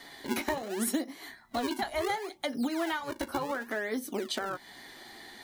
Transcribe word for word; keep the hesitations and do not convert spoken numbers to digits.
Because, let me tell you, and then we went out with the coworkers, which are